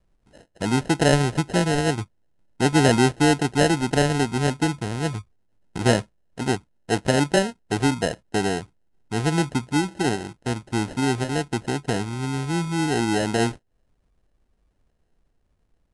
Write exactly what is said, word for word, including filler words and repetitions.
Saliste tras eso, claro, hágale. No, que salió este otro, claro, yo traje los dos al tiempo, hágale. O sea, entonces, el salta resulta, pero no se multiplica, porque si esa es la cosota, y anda